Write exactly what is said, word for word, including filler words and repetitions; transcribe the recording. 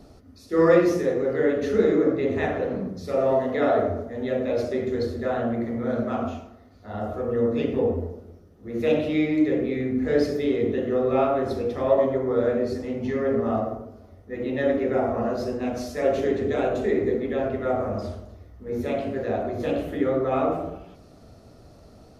Stories that were very true and did happen so long ago, and yet they speak to us today, and we can learn much uh, from your people. We thank you that you persevered, that your love, as we're told in your word, is an enduring love, that you never give up on us, and that's so true today too, that you don't give up on us. We thank you for that. We thank you for your love.